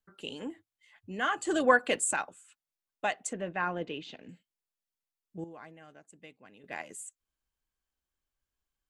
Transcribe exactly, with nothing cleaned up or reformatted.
working, not to the work itself, but to the validation. Ooh, I know that's a big one, you guys.